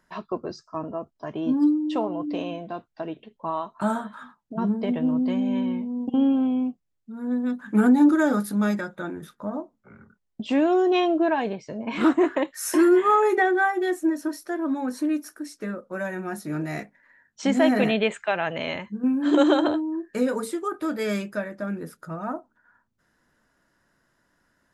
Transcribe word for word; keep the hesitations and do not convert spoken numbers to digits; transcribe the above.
博物館だったり蝶の庭園だったりとかなってるので、うんうん何年ぐらいお住まいだったんですか？じゅうねんぐらいですね。すごい長いですね。そしたらもう知り尽くしておられますよね。小さい国ですからね。うんえ、お仕事で行かれたんですか？